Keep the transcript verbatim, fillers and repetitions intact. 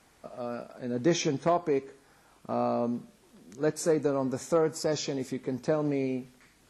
uh, an addition topic. Um, let's say that on the third session, if you can tell me